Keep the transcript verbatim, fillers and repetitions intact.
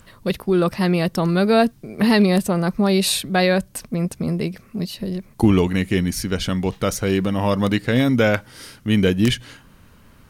hogy kullog Hamilton mögött. Hamiltonnak ma is bejött, mint mindig. Úgyhogy... Kullognék én is szívesen Bottas helyében a harmadik helyen, de mindegy is.